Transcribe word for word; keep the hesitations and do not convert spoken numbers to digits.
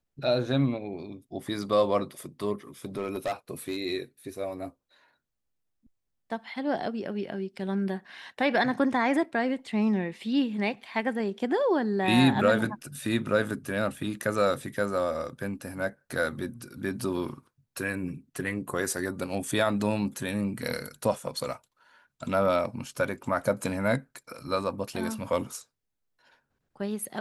لا جيم و- وفي سباحة برضه في الدور في الدور اللي تحت، وفي في ساونا. طب حلو قوي قوي قوي الكلام ده. طيب انا كنت عايزة برايفت ترينر في هناك حاجة زي كده ولا في انا اللي برايفت في برايفت ترينر، في كذا في كذا بنت هناك بيد- بيدوا ترين ترين كويسة جدا، وفي عندهم تريننج تحفة بصراحة. أنا مشترك مع كابتن هناك، لا ظبط لي اه جسمي خالص. كويس